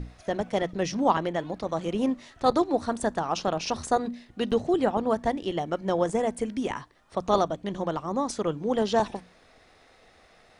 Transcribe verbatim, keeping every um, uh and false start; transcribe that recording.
تمكنت مجموعة من المتظاهرين تضم خمسة عشر شخصا بالدخول عنوة إلى مبنى وزارة البيئة، فطلبت منهم العناصر المولجة